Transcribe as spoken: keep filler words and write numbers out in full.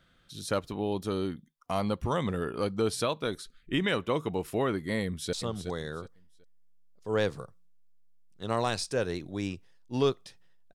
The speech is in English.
susceptible to on the perimeter. Like the Celtics, Ime Udoka before the game said somewhere forever. In our last study, we looked